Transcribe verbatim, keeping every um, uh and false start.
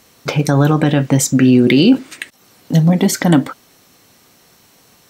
Take a little bit of this beauty, and we're just going to